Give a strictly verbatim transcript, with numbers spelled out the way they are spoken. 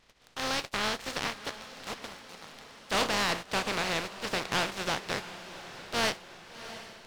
I like Alex's acting. So bad talking about him, just like Alex's actor. But